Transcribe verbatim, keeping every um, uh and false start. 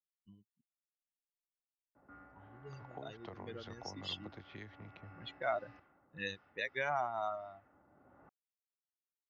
Hum. Aí, A é, aí é melhor nem второй закон assistir. робототехники. Mas, cara, é, pega a